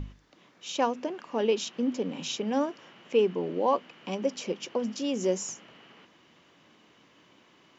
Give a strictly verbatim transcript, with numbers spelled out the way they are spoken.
Shelton College International, Faber Walk and the Church of Jesus.